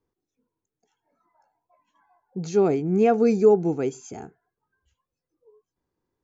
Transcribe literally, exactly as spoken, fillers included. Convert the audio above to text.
джой не выебывайся